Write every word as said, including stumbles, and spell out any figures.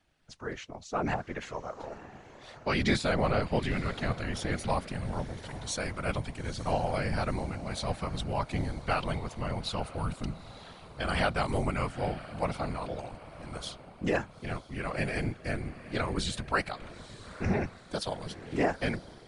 Inspirational. So I'm happy to fill that role. Well, you do say, I want to hold you into account there. You say it's lofty and a horrible thing to say, but I don't think it is at all. I had a moment myself. I was walking and battling with my own self-worth, and and I had that moment of, well, what if I'm not alone in this? Yeah. You know, you know, and and and you know, it was just a breakup. Mm-hmm. That's all it was. Yeah. And